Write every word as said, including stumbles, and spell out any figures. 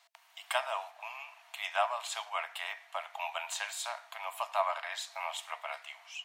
i cada un cridava el seu barquer per convèncer-se que no faltava res en els preparatius.